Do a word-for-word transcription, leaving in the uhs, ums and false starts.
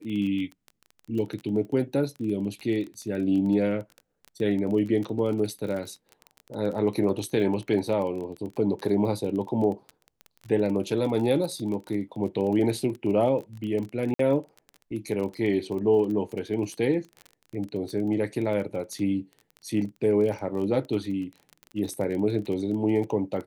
y lo que tú me cuentas, digamos que se alinea, se alinea muy bien como a nuestras, a, a lo que nosotros tenemos pensado. Nosotros pues no queremos hacerlo como de la noche a la mañana, sino que como todo bien estructurado, bien planeado, y creo que eso lo, lo ofrecen ustedes. Entonces mira que la verdad sí, sí te voy a dejar los datos y, y estaremos entonces muy en contacto